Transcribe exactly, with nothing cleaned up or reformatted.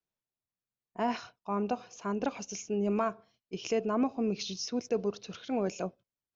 Айх, гомдох, сандрах хослолсон нь юмаа эхлээд намайг хүн мэгшиж сүүлдээ бүр цүрхрэн уйлав.